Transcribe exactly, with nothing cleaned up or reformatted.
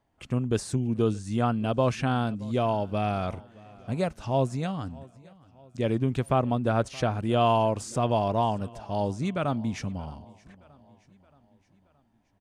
کنون به سود و زیان نباشند یاور مگر تازیان. گریدون که فرمان دهد شهریار سواران تازی برم بی شما.